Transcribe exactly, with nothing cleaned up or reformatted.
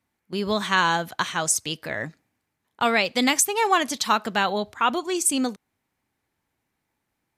we will have a House Speaker. All right, the next thing I wanted to talk about will probably seem a